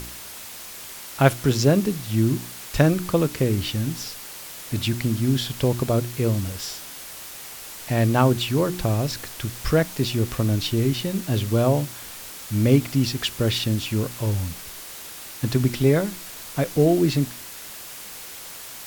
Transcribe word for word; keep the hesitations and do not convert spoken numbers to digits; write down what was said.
I've presented you ten collocations that you can use to talk about illness. And now it's your task to practice your pronunciation as well, make these expressions your own. And to be clear, I always